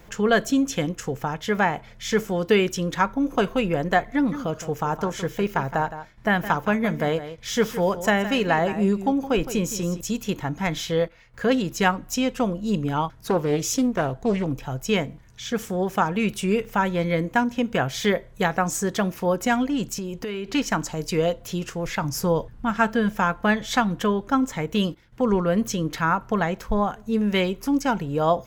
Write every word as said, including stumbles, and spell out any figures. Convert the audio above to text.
除了金钱处罚之外，市府对警察工会会员的任何处罚都是非法的。但法官认为，市府在未来与工会进行集体谈判时，可以将接种疫苗作为新的雇用条件。市府法律局发言人当天表示，亚当斯政府将立即对这项裁决提出上诉。曼哈顿法官上周刚裁定，布鲁伦警察布莱托因为宗教理由